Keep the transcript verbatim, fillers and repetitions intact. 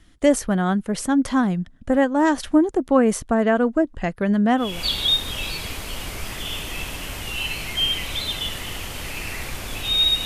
This went on for some time, but at last one of the boys spied out a woodpecker in the meadow.